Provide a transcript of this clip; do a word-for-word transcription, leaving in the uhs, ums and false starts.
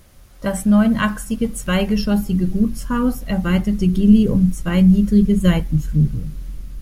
Das neunachsige zweigeschossige Gutshaus erweiterte Gilly um zwei niedrige Seitenflügel.